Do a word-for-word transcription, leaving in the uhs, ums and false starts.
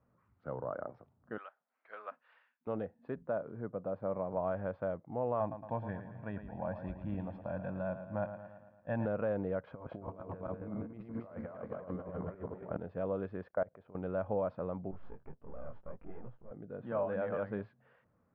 seuraajansa. Kyllä, kyllä. No niin, sitten hypätään seuraavaan aiheeseen. Me ollaan tosi riippuvaisia Kiinasta edelleen. Me ennen reenijaksoa kuunnella, siellä oli siis kaikki suunnilleen H S L:n bussitkin tulee jostain Kiinasta vai miten se Joo, oli. Ja, ja siis